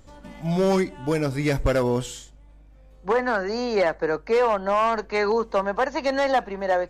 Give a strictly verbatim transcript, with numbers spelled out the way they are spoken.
Muy buenos días para vos. Buenos días, pero qué honor, qué gusto. Me parece que no es la primera vez